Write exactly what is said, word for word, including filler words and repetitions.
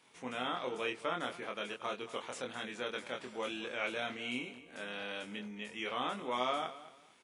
ضيفنا أو ضيفانا في هذا اللقاء دكتور حسن هاني زاد الكاتب والإعلامي من إيران، و